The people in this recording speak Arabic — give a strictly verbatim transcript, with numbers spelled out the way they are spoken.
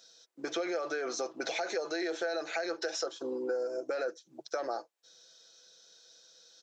بتواجه قضيه بالظبط، بتحاكي قضيه فعلا، حاجه بتحصل في البلد في المجتمع.